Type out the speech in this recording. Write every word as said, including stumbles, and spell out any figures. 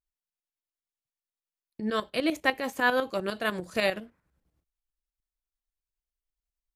No, él está casado con otra mujer.